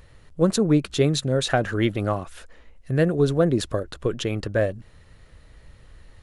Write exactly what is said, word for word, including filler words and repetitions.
Once a week, Jane's nurse had her evening off, and then it was Wendy's part to put Jane to bed.